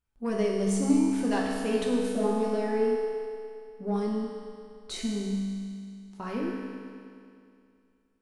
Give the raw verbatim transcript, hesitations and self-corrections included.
Were they listening for that fatal formulary? One, two, fire?